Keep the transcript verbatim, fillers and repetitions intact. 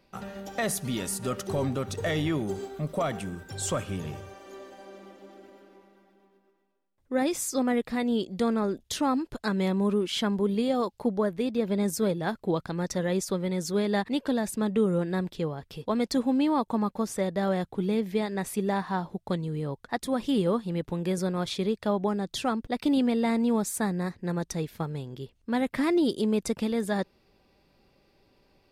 s b s dot com dot a u mkwaju Swahili. Rais wa Marekani Donald Trump ameamuru shambulio kubwa dhidi ya Venezuela kuwakamata rais wa Venezuela Nicolas Maduro na mke wake. Wametuhumiwa kwa makosa ya dawa ya kulevya na silaha huko New York. Hatua hiyo imepongezwa na washirika wa bwana Trump, lakini imelaaniwa sana na mataifa mengi. Marekani imetekeleza